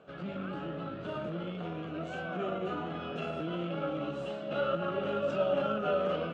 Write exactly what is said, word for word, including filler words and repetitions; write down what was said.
Please, please, please, please.